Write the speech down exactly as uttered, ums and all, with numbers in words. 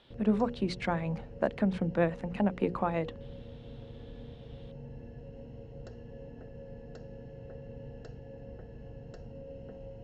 But of what use trying? That comes from birth and cannot be acquired.